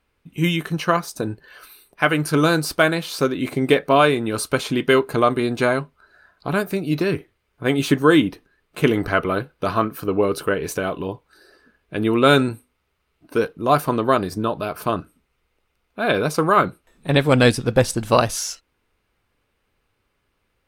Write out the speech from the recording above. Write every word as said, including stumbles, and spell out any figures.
who you can trust, and having to learn Spanish so that you can get by in your specially built Colombian jail? I don't think you do. I think you should read Killing Pablo, The Hunt for the World's Greatest Outlaw, and you'll learn that life on the run is not that fun. Hey, that's a rhyme. And everyone knows that the best advice